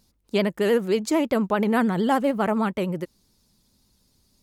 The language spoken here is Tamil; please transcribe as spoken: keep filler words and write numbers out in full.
எனக்கு வெஜ் ஐட்டம் பண்ணினா நல்லாவே வர மாட்டேங்குது.